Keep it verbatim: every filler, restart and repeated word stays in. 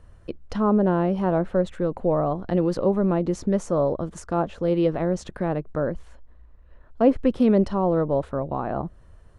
Tom and I had our first real quarrel, and it was over my dismissal of the Scotch lady of aristocratic birth. Life became intolerable for a while.